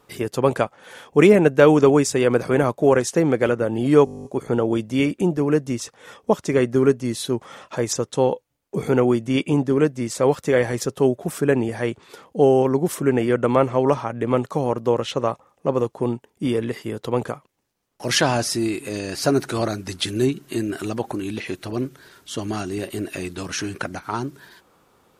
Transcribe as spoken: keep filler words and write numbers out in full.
iyo tobanka waryaheena daawuda weys ayaa madaxweynaha ku wareystay magaalada New York wuxuuna weydiiyey in dowladdiisa waqtiga ay dowladdiisu haysato wuxuuna weydiiyey in dowladdiisa waqtiga ay haysato uu ku filan yahay oo lagu fulinayo dhammaan howlaha dhiman ka hor doorashada labada kun iyo lix iyo tobanka. qorshahaasi sanadkii hore aan dejinay in laba kun iyo lix iyo toban Soomaaliya in ay doorashooyin ka dhacaan